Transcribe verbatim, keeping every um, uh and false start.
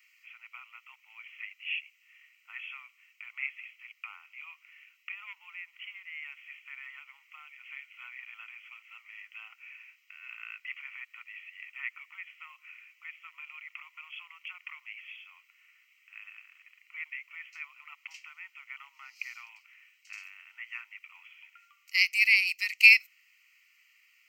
Se ne parla dopo il sedici. Adesso per me esiste il palio, però volentieri assisterei ad un palio senza avere la responsabilità eh, di prefetto di Siena. Ecco, questo, questo me, lo ripro- me lo sono già promesso. Eh, quindi questo è un appuntamento che non mancherò eh, negli anni prossimi. Eh, direi perché...